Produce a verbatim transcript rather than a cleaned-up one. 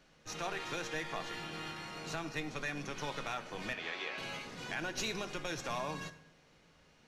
Historic birthday party. Something for them to talk about for many a year. An achievement to boast of.